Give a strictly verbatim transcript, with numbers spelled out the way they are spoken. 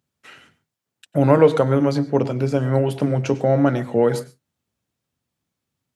Uno de los cambios más importantes, a mí me gusta mucho cómo manejó es